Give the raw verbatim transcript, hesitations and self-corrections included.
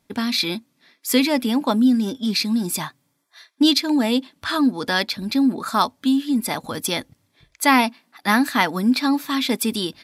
八时，随着点火命令一声令下，昵称为胖五的长征五号 B 运载火箭在南海文昌发射基地